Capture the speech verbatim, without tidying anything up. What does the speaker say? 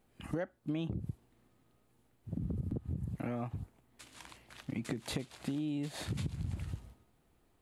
Rep me. Well, we could check these.